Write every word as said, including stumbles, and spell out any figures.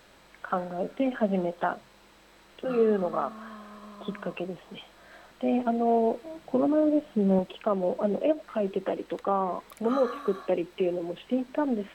考えて始めたというのがきっかけですね。であのコロナウイルスの期間もあの絵を描いてたりとか物を作ったりっていうのもしていたんです